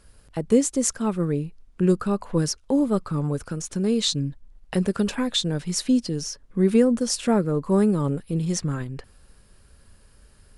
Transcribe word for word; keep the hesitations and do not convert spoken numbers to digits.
At this discovery, Lecoq was overcome with consternation, and the contraction of his features revealed the struggle going on in his mind.